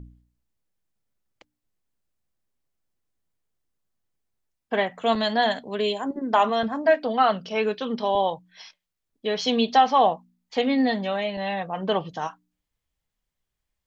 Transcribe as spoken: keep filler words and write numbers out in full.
그래, 그러면은 우리 한, 남은 한 달 동안 계획을 좀 더 열심히 짜서 재밌는 여행을 만들어 보자.